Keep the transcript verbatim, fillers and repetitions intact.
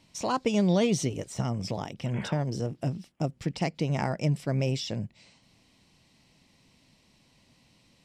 sloppy and lazy, it sounds like, in terms of, of, of protecting our information.